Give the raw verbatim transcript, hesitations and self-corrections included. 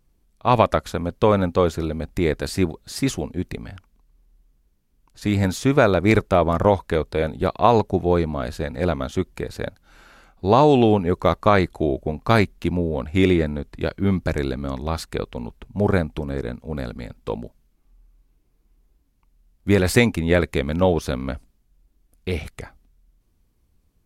avataksemme toinen toisillemme tietä sisun ytimeen. Siihen syvällä virtaavaan rohkeuteen ja alkuvoimaiseen elämän sykkeeseen, lauluun, joka kaikuu, kun kaikki muu on hiljennyt ja ympärillemme on laskeutunut murentuneiden unelmien tomu. Vielä senkin jälkeen me nousemme, ehkä.